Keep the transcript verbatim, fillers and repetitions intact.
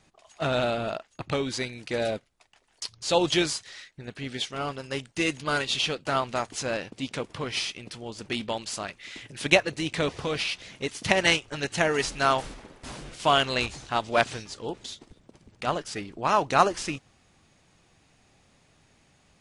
uh, opposing uh, soldiers in the previous round, and they did manage to shut down that uh, deco push in towards the B bomb site. And forget the deco push, it's ten eight, and the terrorists now finally have weapons. Oops. Galaxy. Wow, Galaxy